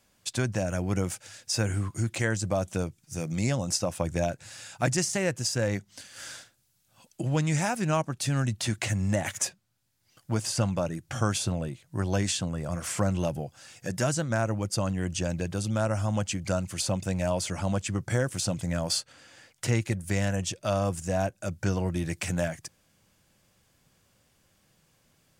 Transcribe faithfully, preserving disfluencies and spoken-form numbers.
understood that, I would have said, who, who cares about the, the meal and stuff like that. I just say that to say, when you have an opportunity to connect with somebody personally, relationally, on a friend level, it doesn't matter what's on your agenda. It doesn't matter how much you've done for something else or how much you prepare for something else. Take advantage of that ability to connect.